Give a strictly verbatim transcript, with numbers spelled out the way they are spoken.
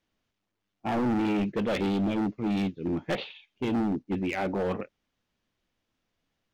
Awn ni gyda hi mewn pryd ymhell cyn iddi agor.